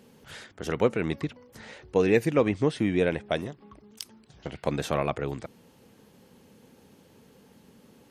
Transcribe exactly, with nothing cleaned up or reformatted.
Pero se lo puede permitir. ¿Podría decir lo mismo si viviera en España? Responde solo a la pregunta.